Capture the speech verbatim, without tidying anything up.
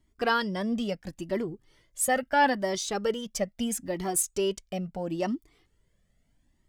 ಕ್ರಾ ನಂದಿಯ ಕೃತಿಗಳು, ಸರ್ಕಾರದ ಶಬರಿ ಛತ್ತೀಸ್‌ಗಢ ಸ್ಟೇಟ್ ಎಂಪೋರಿಯಂ,